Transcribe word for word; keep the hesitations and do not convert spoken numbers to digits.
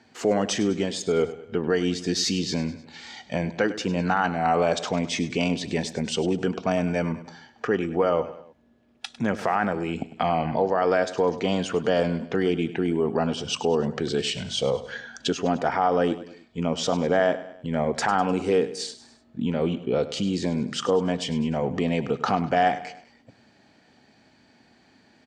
four and two against the, the Rays this season, and thirteen and nine in our last twenty-two games against them. So we've been playing them pretty well. And then finally, um, over our last twelve games, we're batting three eighty-three with runners in scoring position. So just wanted to highlight, you know, some of that, you know, timely hits, you know, uh, Keys and Sco mentioned, you know, being able to come back